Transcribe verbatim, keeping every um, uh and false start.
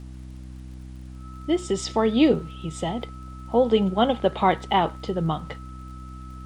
"This is for you," he said, holding one of the parts out to the monk.